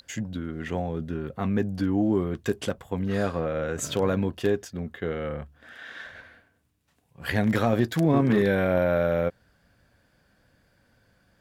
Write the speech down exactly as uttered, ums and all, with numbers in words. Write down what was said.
chute de genre de un mètre de haut, euh, tête la première euh, sur la moquette, donc euh, rien de grave et tout, hein, mmh. mais... Euh,